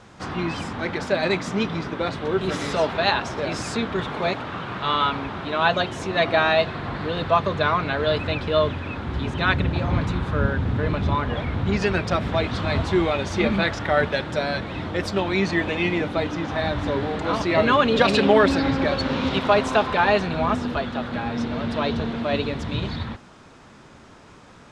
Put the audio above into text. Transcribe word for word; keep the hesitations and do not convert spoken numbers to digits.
He's, like I said, I think sneaky's the best word for him. He's so fast. Yeah. He's super quick. Um, you know, I'd like to see that guy really buckle down, and I really think he'll, he's not going to be oh and two for very much longer. He's in a tough fight tonight, too, on a C F X card that uh, it's no easier than any of the fights he's had, so we'll, we'll see how no, he, Justin he, Morrison he's got. He fights tough guys, and he wants to fight tough guys. You know, that's why he took the fight against me.